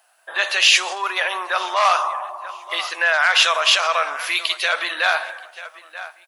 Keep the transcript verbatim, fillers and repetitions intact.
عدة الشهور عند الله اثنا عشر شهرا في كتاب الله